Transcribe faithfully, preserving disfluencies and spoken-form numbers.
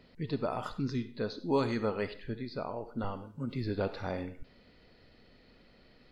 Bitte beachten Sie das Urheberrecht für diese Aufnahmen und diese Dateien.